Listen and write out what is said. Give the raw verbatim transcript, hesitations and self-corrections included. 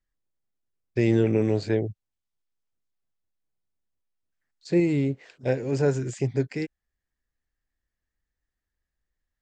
Sí, no, no, no sé. Sí, eh, o sea, s- siento que